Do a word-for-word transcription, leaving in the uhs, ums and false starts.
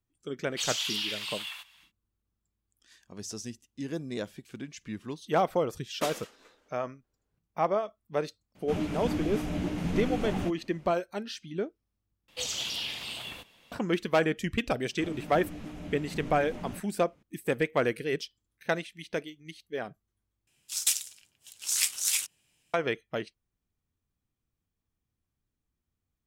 So eine kleine Cutscene, die dann kommt. Aber ist das nicht irre nervig für den Spielfluss? Ja, voll, das ist richtig scheiße. Ähm, aber, was ich, worauf ich hinaus will, ist, in dem Moment, wo ich den Ball anspiele, machen möchte, weil der Typ hinter mir steht und ich weiß, wenn ich den Ball am Fuß habe, ist der weg, weil der grätscht, kann ich mich dagegen nicht wehren. Ball weg, weil ich